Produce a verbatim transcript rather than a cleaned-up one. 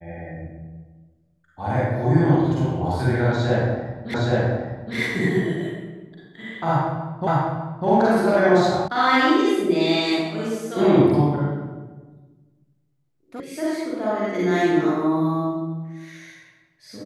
ええ。あれ、こういうのってちょっと忘れがちだよね。がちだよね。あ、とあ、とんかつ食べました。ああ、いいですね。美味しうん、そう。とんかと久しく食べてないな。そ